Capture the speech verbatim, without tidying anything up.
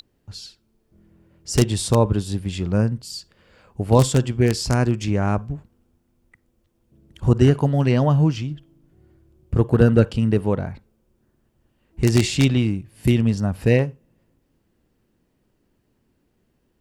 Sede sóbrios e vigilantes, o vosso adversário, o diabo, rodeia como um leão a rugir, procurando a quem devorar. Resisti-lhe firmes na fé,